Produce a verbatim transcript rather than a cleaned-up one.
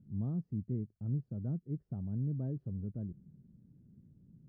माँ सीतेक आमी सदांच एक सामान्य बायल समजतालीं.